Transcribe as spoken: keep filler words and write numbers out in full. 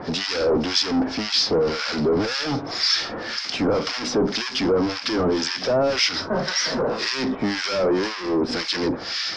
dit au deuxième fils, euh, Aldovert, tu vas prendre cette clé, tu vas monter dans les étages et tu vas arriver au cinquième étage.